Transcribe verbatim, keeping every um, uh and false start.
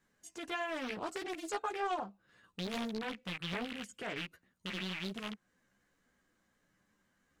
Yesterday, 어제를 잊어버려. We make the great escape. 우리는 위대한